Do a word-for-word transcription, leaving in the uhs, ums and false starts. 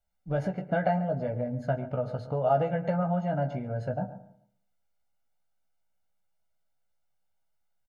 वैसे कितना टाइम लग जाएगा इन सारी प्रोसेस को? आधे घंटे में हो जाना चाहिए वैसे ना।